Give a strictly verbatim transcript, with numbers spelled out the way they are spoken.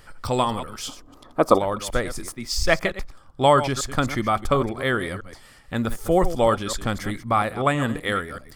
kilometers. That's a large space. It's the second largest country by total area and the fourth largest country by land area.